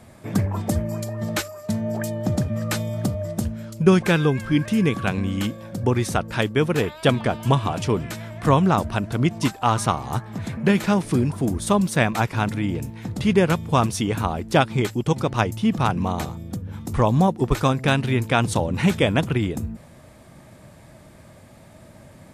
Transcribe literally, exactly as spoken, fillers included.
โดยการลงพื้นที่ในครั้งนี้บริษัทไทยเบเวอเรจจำกัดมหาชนพร้อมเหล่าพันธมิตรจิตอาสาได้เข้าฟื้นฟูซ่อมแซมอาคารเรียนที่ได้รับความเสียหายจากเหตุอุทกภัยที่ผ่านมาพร้อมมอบอุปกรณ์การเรียนการสอนให้แก่นักเรียน